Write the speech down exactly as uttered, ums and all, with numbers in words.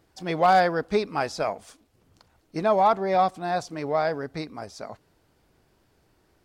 Ask me why I repeat myself. You know, Audrey often asks me why I repeat myself.